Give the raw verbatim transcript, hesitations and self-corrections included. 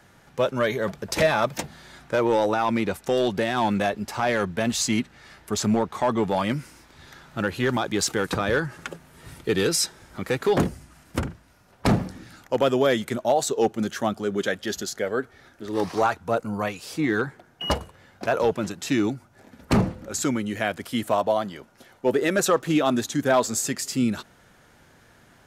button right here, a tab that will allow me to fold down that entire bench seat for some more cargo volume. Under here might be a spare tire. It is. Okay, cool. Oh, by the way, you can also open the trunk lid, which I just discovered. There's a little black button right here. That opens it too, assuming you have the key fob on you. Well, the M S R P on this two thousand sixteen